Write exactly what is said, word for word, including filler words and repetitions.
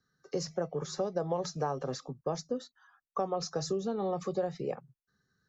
És precursor de molts d'altres compostos com els que s'usen en la fotografia.